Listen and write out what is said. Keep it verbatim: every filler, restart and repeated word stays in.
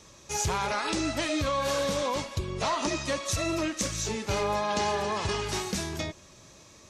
사랑해요. 다 함께 춤을 춥시다.